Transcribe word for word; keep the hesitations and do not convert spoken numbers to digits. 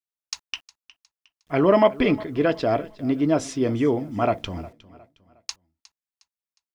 Aluora ma pink gi rachar nigi nyasiem yo maratong'.